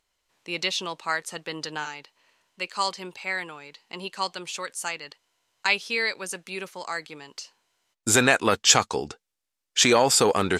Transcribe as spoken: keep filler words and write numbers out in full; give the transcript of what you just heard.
The additional parts had been denied. They called him paranoid, and he called them short-sighted. I hear it was a beautiful argument. Zanetla chuckled. She also understood